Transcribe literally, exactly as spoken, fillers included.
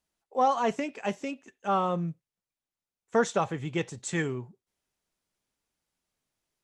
Well, I think I think, um, first off, if you get to two